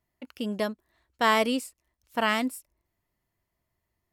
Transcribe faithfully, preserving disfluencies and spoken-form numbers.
Kingdom, Paris, France